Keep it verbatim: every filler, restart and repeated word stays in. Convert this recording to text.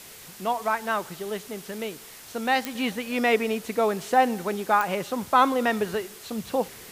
Not right now, because you're listening to me. Some messages that you maybe need to go and send when you got here. Some family members, that some tough